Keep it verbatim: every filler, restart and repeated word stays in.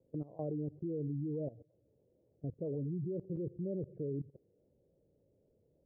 in our audience here in the U S And so when you give to this ministry,